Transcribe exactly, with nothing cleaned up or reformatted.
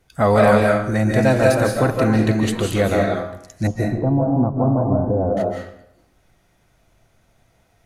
Ahora, la entrada está fuertemente custodiada. Necesitamos una forma de entrar.